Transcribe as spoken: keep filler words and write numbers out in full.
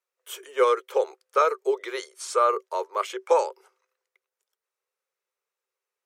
gör tomtar och grisar av marsipan.